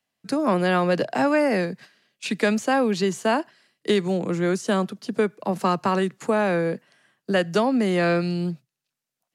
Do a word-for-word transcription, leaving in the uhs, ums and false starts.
On est là en mode « Ah ouais, euh, je suis comme ça ou j'ai ça ». Et bon, je vais aussi un tout petit peu enfin, parler de poids euh, là-dedans, mais euh,